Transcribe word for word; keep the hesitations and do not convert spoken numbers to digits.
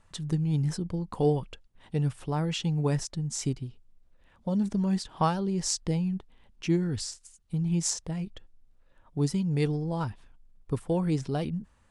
of the municipal court in a flourishing western city, one of the most highly esteemed jurists in his state, was in middle life before his latent